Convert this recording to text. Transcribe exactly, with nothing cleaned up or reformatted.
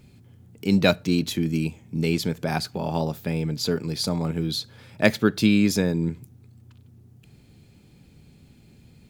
inductee to the Naismith Basketball Hall of Fame, and certainly someone whose expertise and